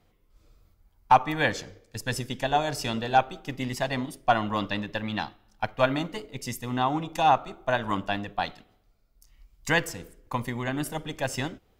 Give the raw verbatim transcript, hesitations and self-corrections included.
A P I version especifica la versión del A P I que utilizaremos para un runtime determinado. Actualmente existe una única A P I para el runtime de Python. ThreadSafe configura nuestra aplicación